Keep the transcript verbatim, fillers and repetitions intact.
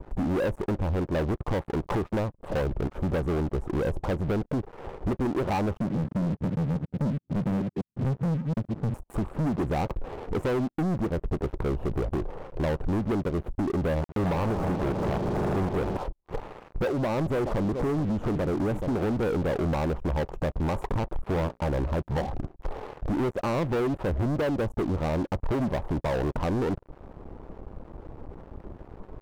Die U S-Unterhändler Witkoff und Kushner, Freund und Schwiegersohn des U S-Präsidenten, mit dem iranischen zu viel gesagt, es sollen indirekte Gespräche werden, laut Medienberichten in der omanischen Botschaft. Der Oman soll vermitteln, wie schon bei der ersten Runde in der omanischen Hauptstadt Maskat vor eineinhalb Wochen. Die U S A wollen verhindern, dass der Iran Atomwaffen bauen kann und